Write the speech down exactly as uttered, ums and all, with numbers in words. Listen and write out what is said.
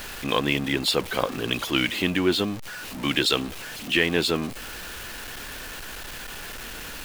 on the Indian subcontinent include Hinduism, Buddhism, Jainism,